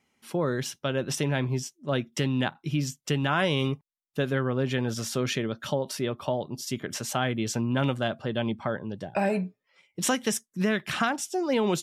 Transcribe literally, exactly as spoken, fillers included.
force, but at the same time, he's like den- he's denying that their religion is associated with cults, the occult, and secret societies, and none of that played any part in the death. I, it's like this, they're constantly almost